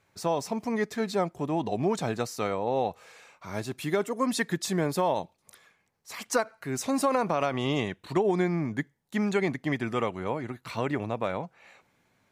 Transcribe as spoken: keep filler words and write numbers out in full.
그래서 선풍기 틀지 않고도 너무 잘 잤어요. 아, 이제 비가 조금씩 그치면서 살짝 그 선선한 바람이 불어오는 느낌적인 느낌이 들더라고요. 이렇게 가을이 오나 봐요.